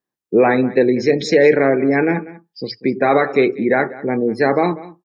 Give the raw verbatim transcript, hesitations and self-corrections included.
La intel·ligència israeliana sospitava que Iraq planejava